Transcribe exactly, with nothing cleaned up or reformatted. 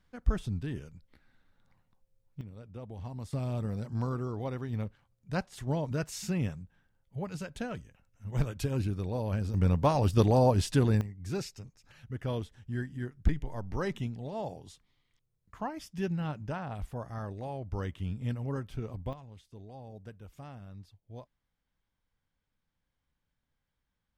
That person did. You know, that double homicide or that murder or whatever, you know, that's wrong. That's sin. What does that tell you? Well, it tells you the law hasn't been abolished. The law is still in existence because your your people are breaking laws. Christ did not die for our law breaking in order to abolish the law that defines what